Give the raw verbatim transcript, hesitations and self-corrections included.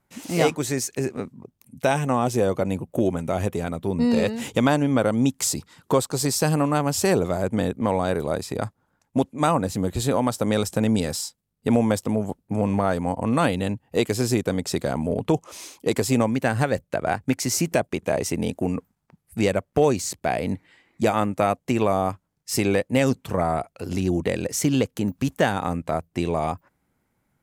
Joo. Ei kun siis, tämähän on asia, joka niinku kuumentaa heti aina tunteet. Mm. Ja mä en ymmärrä miksi, koska siis sehän on aivan selvää, että me, me ollaan erilaisia. Mutta mä oon esimerkiksi omasta mielestäni mies. Ja mun mielestä mun, mun vaimo on nainen, eikä se siitä miksikään muutu. Eikä siinä ole mitään hävettävää. Miksi sitä pitäisi niin kuin viedä poispäin ja antaa tilaa sille neutraaliudelle. Sillekin pitää antaa tilaa.